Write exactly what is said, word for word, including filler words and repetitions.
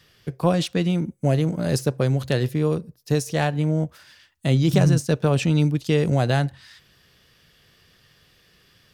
کاهش بدیم. اومدیم استپ‌های مختلفی رو تست کردیم و یکی از استپ‌هاشون این بود که اومدن